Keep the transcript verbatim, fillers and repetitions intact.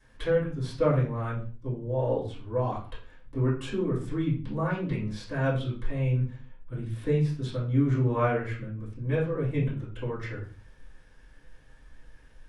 Turned to the starting line, the walls rocked. There were two or three blinding stabs of pain, but he faced this unusual Irishman with never a hint of the torture.